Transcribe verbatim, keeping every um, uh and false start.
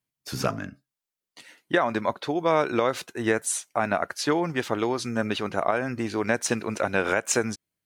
zu sammeln. Ja, und im Oktober läuft jetzt eine Aktion. Wir verlosen nämlich unter allen, die so nett sind, uns eine Rezension